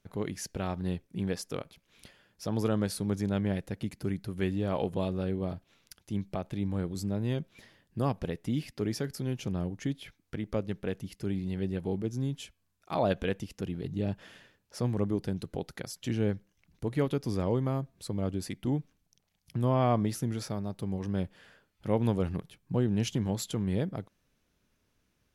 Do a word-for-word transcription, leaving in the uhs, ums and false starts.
ako ich správne investovať. Samozrejme sú medzi nami aj takí, ktorí to vedia a ovládajú a tým patrí moje uznanie. No a pre tých, ktorí sa chcú niečo naučiť, prípadne pre tých, ktorí nevedia vôbec nič, ale aj pre tých, ktorí vedia, som robil tento podcast. Čiže pokiaľ ťa to zaujíma, som rád, že si tu. No a myslím, že sa na to môžeme rovno vrhnúť. Mojím dnešným hosťom je, ak